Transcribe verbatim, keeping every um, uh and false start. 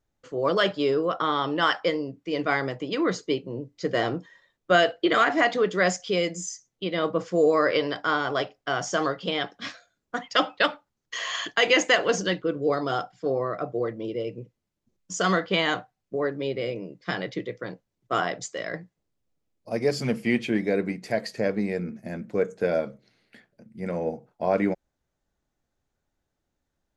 before, like you, um, not in the environment that you were speaking to them, but, you know, I've had to address kids, you know, before in uh, like uh, summer camp. I don't know. I guess that wasn't a good warm up for a board meeting. Summer camp, board meeting, kind of two different vibes there. I guess in the future, you got to be text heavy and, and put, uh, you know, audio